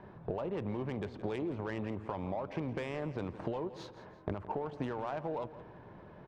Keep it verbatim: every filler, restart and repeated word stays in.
lighted moving displays ranging from marching bands and floats, and of course the arrival of